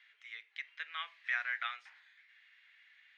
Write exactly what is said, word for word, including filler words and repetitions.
कितना प्यारा डांस